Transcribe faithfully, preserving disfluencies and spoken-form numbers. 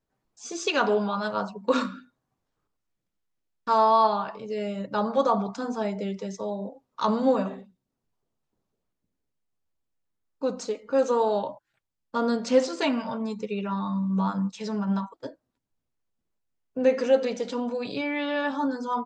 씨씨가 너무 많아가지고 다 이제 남보다 못한 사이들 돼서 안 모여. 그렇지. 그래서 나는 재수생 언니들이랑만 계속 만나거든? 근데 그래도 이제 전부 일하는 사람